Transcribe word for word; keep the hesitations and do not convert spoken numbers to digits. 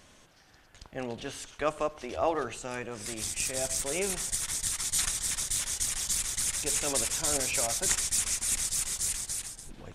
And we'll just scuff up the outer side of the shaft sleeve. Get some of the tarnish off it.